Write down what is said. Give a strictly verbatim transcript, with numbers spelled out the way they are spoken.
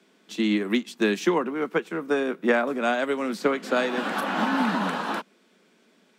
she reached the shore. Do we have a picture of the... Yeah, look at that. Everyone was so excited.